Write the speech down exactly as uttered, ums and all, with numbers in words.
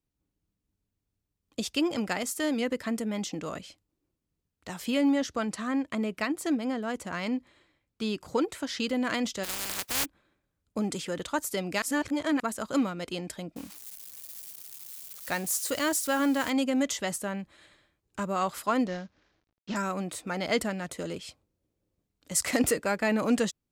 Ich ging im Geiste mir bekannte Menschen durch. Da fielen mir spontan eine ganze Menge Leute ein, die grundverschiedene Einstellungen hatten, und ich würde trotzdem gerne was auch immer mit ihnen trinken. Ganz zuerst waren da einige Mitschwestern, aber auch Freunde. Ja, und meine Eltern natürlich. Es könnte gar keine Unterschiede